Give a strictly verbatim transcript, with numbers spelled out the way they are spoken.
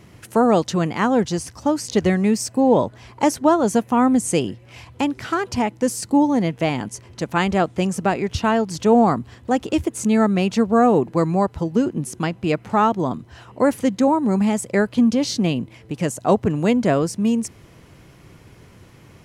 referral to an allergist close to their new school, as well as a pharmacy. And contact the school in advance to find out things about your child's dorm, like if it's near a major road where more pollutants might be a problem, or if the dorm room has air conditioning, because open windows means